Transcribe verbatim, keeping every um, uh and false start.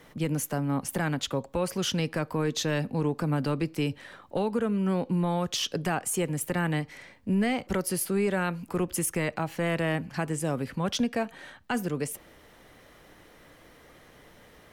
jednostavno stranačkog poslušnika koji će u rukama dobiti ogromnu moć da s jedne strane ne procesuira korupcijske afere ha de zeovih moćnika, a s druge strane